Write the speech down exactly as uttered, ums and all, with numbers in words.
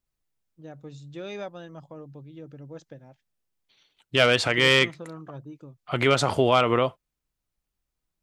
Ya, pues yo iba a ponerme a jugar un poquillo, pero puedo esperar. Ya ves, ¿a Si quieres qué, podemos hablar un ratico. a qué vas a jugar, bro?